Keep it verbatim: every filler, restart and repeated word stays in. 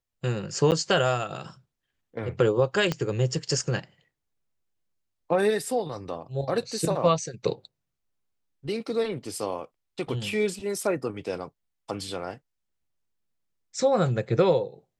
うん。そうしたら、うん。やっぱり若い人がめちゃくちゃ少ない。あ、えーそうなんだ。あれもう数パーってさ、セント。リンクドインってさ、結構うん。求人サイトみたいな感じじゃない？そうなんだけど、